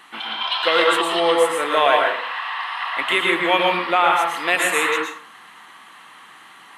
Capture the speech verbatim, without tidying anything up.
Go towards the light and give you one last message